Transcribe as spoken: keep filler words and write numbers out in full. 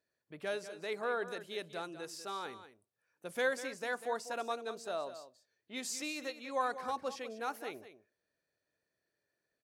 because they heard that he had done this sign. The Pharisees therefore said among themselves, "You see that you are accomplishing nothing.